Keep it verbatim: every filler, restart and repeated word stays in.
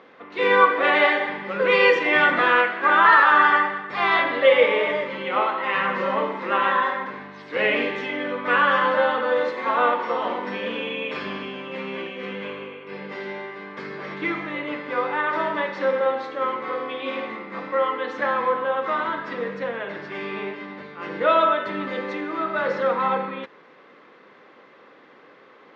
Cupid, please hear my cry and let your arrow fly straight to my lover's heart for me. Cupid, if your arrow makes a love strong for me, I promise I will love unto eternity. I know between the two of us a heart we